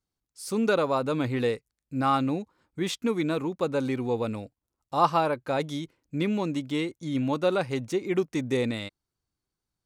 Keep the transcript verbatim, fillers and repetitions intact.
ಸುಂದರವಾದ ಮಹಿಳೆ, ನಾನು ವಿಷ್ಣುವಿನ ರೂಪದಲ್ಲಿರುವವನು, ಆಹಾರಕ್ಕಾಗಿ ನಿಮ್ಮೊಂದಿಗೆ ಈ ಮೊದಲ ಹೆಜ್ಜೆ ಇಡುತ್ತಿದ್ದೇನೆ.